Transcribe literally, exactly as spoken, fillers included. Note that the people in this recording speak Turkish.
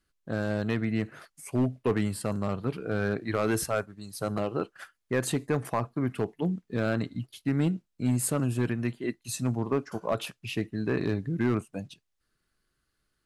Ee, ne bileyim soğuk da bir insanlardır. Ee, irade sahibi bir insanlardır. Gerçekten farklı bir toplum. Yani iklimin insan üzerindeki etkisini burada çok açık bir şekilde e, görüyoruz bence.